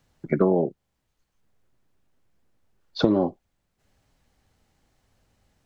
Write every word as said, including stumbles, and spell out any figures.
だけど、その、